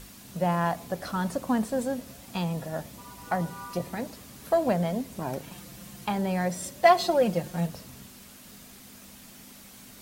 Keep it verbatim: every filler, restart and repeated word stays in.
that the consequences of anger are different for women. Right. And they are especially different